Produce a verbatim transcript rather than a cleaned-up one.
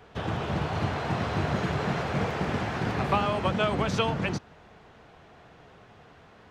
A foul, but no whistle.